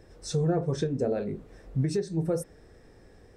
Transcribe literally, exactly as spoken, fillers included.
সোহরাব হোসেন জালালী, বিশেষ মুফাসসির